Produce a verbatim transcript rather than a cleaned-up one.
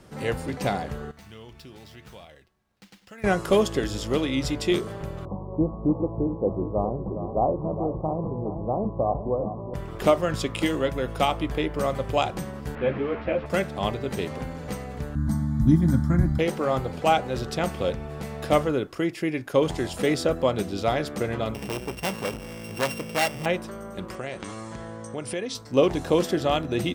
every time. No tools required. Printing on coasters is really easy too. Print duplicates are designed the desired number of times in your design software. Cover and secure regular copy paper on the platen. Then do a test print onto the paper. Leaving the printed paper on the platen as a template, cover the pre-treated coasters face up on the designs printed on the paper template, adjust the platen height, and print. When finished, load the coasters onto the heat